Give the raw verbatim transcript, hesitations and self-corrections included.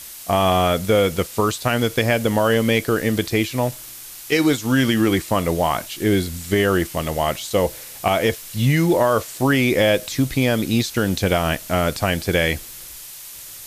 uh, the the first time that they had the Mario Maker Invitational. It was really, really fun to watch. It was very fun to watch. So uh, if you are free at two p m Eastern today, uh, time today,